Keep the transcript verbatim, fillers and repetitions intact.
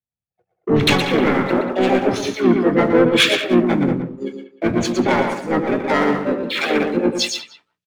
Il campionato era costituito da dodici appuntamenti e disputati da tre tappe di tre inizio.